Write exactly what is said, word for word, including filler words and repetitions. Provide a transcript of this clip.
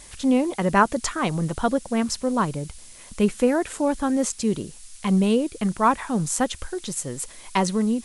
Afternoon, at about the time when the public lamps were lighted, they fared forth on this duty, and made and brought home such purchases as were needful.